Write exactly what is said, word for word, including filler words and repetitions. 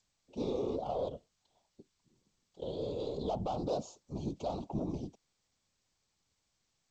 que, a ver, que las bandas mexicanas como México